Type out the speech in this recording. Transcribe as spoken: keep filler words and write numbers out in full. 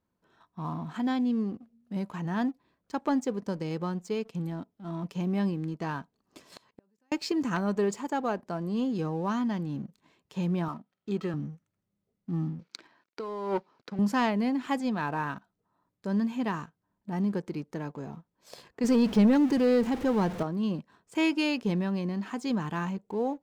어 하나님에 관한 첫 번째부터 네 번째 개념 어 계명입니다. 핵심 단어들을 찾아봤더니 여호와 하나님, 계명, 이름, 음 또 동사에는 하지 마라 또는 해라라는 것들이 있더라고요. 그래서 이 계명들을 살펴봤더니 세 개의 계명에는 하지 마라 했고